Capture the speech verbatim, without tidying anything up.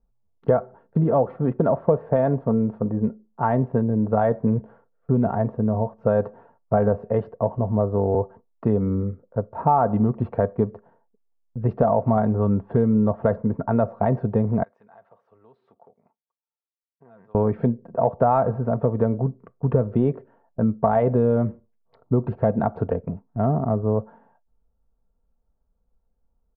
Ja, finde ich auch. Ich ich bin auch voll Fan von, von diesen einzelnen Seiten für eine einzelne Hochzeit, weil das echt auch nochmal so dem äh, Paar die Möglichkeit gibt, sich da auch mal in so einen Film noch vielleicht ein bisschen anders reinzudenken, als den einfach so loszugucken. Also ich finde, auch da ist es einfach wieder ein gut, guter Weg, ähm, beide Möglichkeiten abzudecken. Ja? Also